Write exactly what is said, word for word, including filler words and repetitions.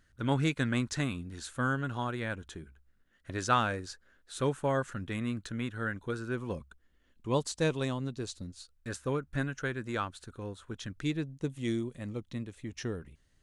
The Mohican maintained his firm and haughty attitude, and his eyes, so far from deigning to meet her inquisitive look, dwelt steadily on the distance, as though it penetrated the obstacles which impeded the view and looked into futurity.